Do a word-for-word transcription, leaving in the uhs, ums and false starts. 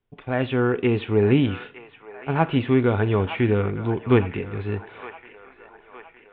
pleasure is relief。那他提出一个很有趣的论论点，就是